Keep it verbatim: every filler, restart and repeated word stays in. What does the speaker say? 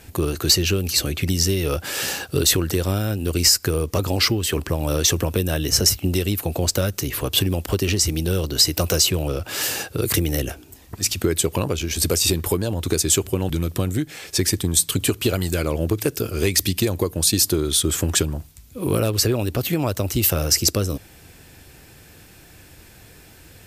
que, que ces jeunes qui sont utilisés euh, sur le terrain ne risquent pas grand-chose sur le plan euh, sur le plan pénal. Et ça, c'est une dérive qu'on constate. Et il faut absolument protéger ces mineurs de ces tentations euh, euh, criminelles. Et ce qui peut être surprenant, parce que je ne sais pas si c'est une première, mais en tout cas c'est surprenant de notre point de vue, c'est que c'est une structure pyramidale. Alors on peut peut-être réexpliquer en quoi consiste ce fonctionnement. Voilà, vous savez, on est particulièrement attentif à ce qui se passe dans